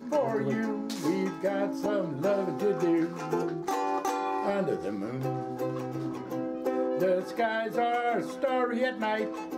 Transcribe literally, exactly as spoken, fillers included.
For you, we've got some loving to do under the moon. The skies are starry at night.